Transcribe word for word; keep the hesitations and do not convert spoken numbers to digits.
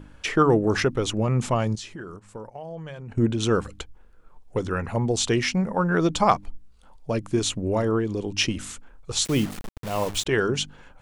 hero worship as one finds here for all men who deserve it, whether in humble station or near the top, like this wiry little chief, asleep, now upstairs,